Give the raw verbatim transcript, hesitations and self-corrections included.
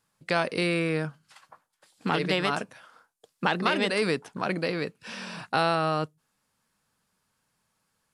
i Mark David. David. Mark. Mark, Mark David. David. Mark David. Uh,